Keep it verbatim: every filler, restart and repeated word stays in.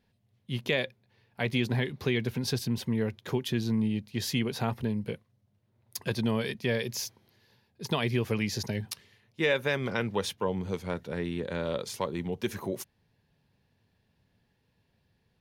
you get ideas on how to play your different systems from your coaches, and you you see what's happening. But I don't know. It, yeah, it's it's not ideal for Leeds just now. Yeah, them and West Brom have had a uh, slightly more difficult